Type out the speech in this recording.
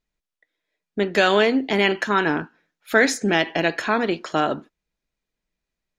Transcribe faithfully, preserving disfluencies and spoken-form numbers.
McGowan and Ancona first met at a comedy club.